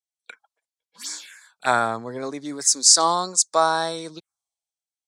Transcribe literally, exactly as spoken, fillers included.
Um, we're going to leave you with some songs by